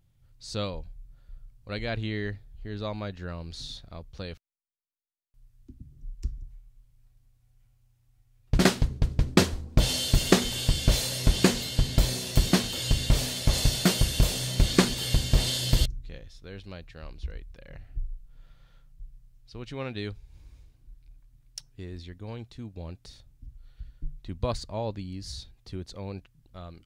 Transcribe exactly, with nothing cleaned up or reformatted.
So what I got here, here's all my drums. I'll play. Okay, so there's my drums right there. So what you want to do is you're going to want to bus all these to its own um,